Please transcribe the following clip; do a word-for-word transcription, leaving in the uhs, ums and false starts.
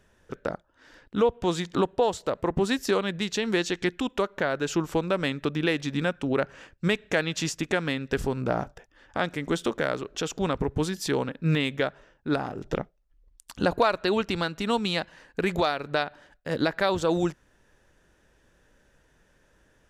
L'opposta proposizione dice invece che tutto accade sul fondamento di leggi di natura meccanicisticamente fondate. Anche in questo caso ciascuna proposizione nega l'altra. La quarta e ultima antinomia riguarda eh, la causa ultima